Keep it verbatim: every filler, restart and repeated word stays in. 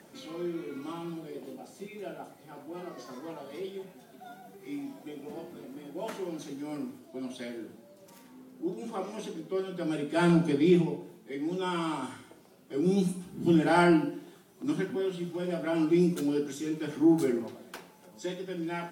Soy hermano de, de Basila, la que es abuela, que es abuela de ellos, y me, me, me gozo en el Señor conocerlo. Hubo un famoso escritor norteamericano que dijo en, una, en un funeral, no recuerdo si fue de Abraham Lincoln o del presidente Roosevelt, sé que terminaba